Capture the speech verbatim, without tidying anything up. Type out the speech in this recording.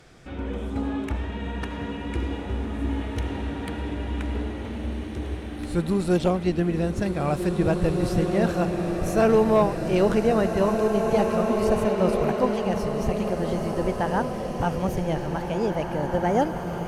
Ce douze janvier deux mille vingt-cinq, à la fin du baptême du Seigneur, Salomon et Aurélien ont été ordonnés diacres en vue du sacerdoce pour la congrégation du Sacré-Cœur de Jésus de Bétarab par Monseigneur Marc Caillé, évêque de Bayonne.